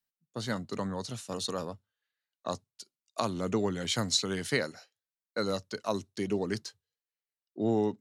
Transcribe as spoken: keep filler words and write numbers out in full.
patienter, de jag träffar och sådär, va? Att alla dåliga känslor är fel. Eller att allt är dåligt. Och